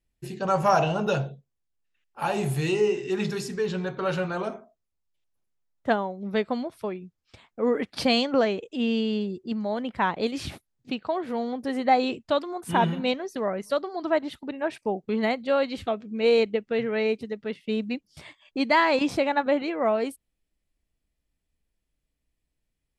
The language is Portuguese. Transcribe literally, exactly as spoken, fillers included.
fica na varanda, aí vê eles dois se beijando, né, pela janela. Então, vê como foi. O Chandler e, e Mônica, eles ficam juntos e daí todo mundo sabe, Uhum. menos Ross. Todo mundo vai descobrindo aos poucos, né? Joey descobre primeiro, depois Rachel, depois Phoebe. E daí chega na vez de Ross